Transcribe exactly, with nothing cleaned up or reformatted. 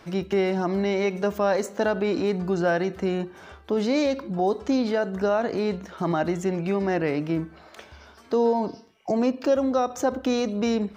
कि हमने एक दफ़ा इस तरह भी ईद गुजारी थी, तो ये एक बहुत ही यादगार ईद हमारी ज़िंदगियों में रहेगी। तो उम्मीद करूँगा आप सब की ईद भी